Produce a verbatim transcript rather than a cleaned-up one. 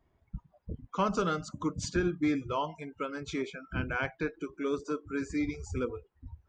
Consonants could still be long in pronunciation and acted to close the preceding syllable.